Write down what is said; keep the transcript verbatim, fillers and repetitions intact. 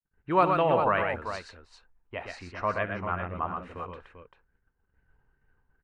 You are lawbreakers. Yes, you trod every man in them underfoot.